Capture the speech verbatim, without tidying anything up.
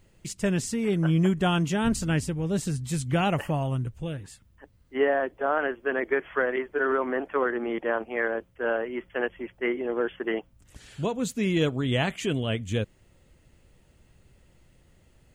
East Tennessee, and you knew Don Johnson. I said, well, this has just got to fall into place. Yeah, Don has been a good friend. He's been a real mentor to me down here at uh, East Tennessee State University. What was the uh, reaction like, Jeff?